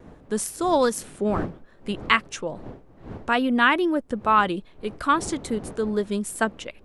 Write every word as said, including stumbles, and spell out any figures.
The soul is form, the actual. By uniting with the body, it constitutes the living subject.